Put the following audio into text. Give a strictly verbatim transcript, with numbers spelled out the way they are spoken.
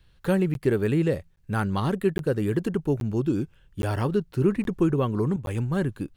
தக்காளி விக்கிற விலையில நான் மார்க்கெட்டுக்கு அத எடுத்துட்டு போகும்போது யாராவது திருடிட்டு போயிடுவாங்களோன்னு பயமா இருக்கு.